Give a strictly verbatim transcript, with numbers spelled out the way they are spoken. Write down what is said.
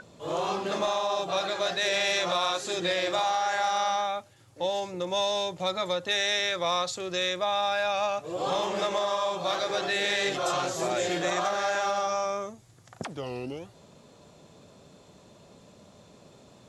ओम नमो भगवते वासुदेवाय। ओम नमो भगवते वासुदेवाय। ओम नमो भगवते वासुदेवाय।